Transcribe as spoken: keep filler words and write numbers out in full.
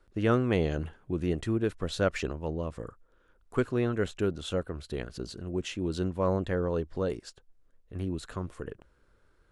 The young man, with the intuitive perception of a lover, quickly understood the circumstances in which he was involuntarily placed, and he was comforted.